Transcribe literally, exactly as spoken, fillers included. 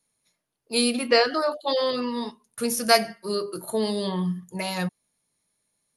E lidando com com estudar o com, né